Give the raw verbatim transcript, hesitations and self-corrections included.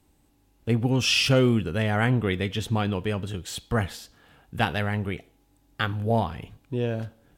They will show that they are angry. They just might not be able to express that they're angry and why. Yeah.